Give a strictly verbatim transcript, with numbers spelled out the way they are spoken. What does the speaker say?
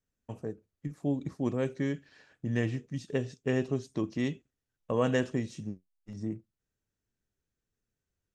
en fait. Il faut, il faudrait que l'énergie puisse es- être stockée avant d'être utilisée.